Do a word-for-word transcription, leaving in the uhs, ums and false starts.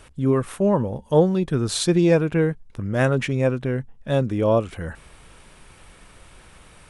You are formal only to the city editor, the managing editor, and the auditor.